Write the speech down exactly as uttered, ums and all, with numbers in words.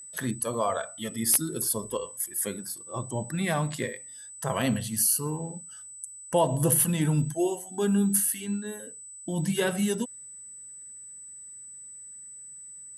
escrito. Agora, eu disse, eu sou, foi a tua opinião, que é, está bem, mas isso pode definir um povo, mas não define o dia a dia do.